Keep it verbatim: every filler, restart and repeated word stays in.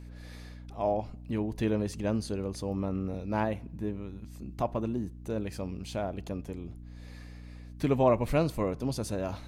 Ja, jo, till en viss gräns är det väl så, men nej, det tappade lite liksom kärleken till till att vara på Friends förut, det måste jag säga.